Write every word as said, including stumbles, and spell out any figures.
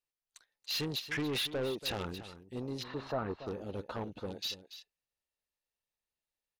Since prehistoric times, Indian society had a complex